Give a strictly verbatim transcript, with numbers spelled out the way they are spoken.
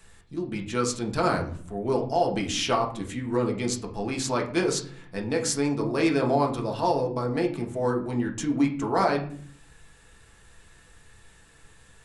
You'll be just in time, for we'll all be shocked if you run against the police like this, and next thing to lay them onto the hollow by making for it when you're too weak to ride.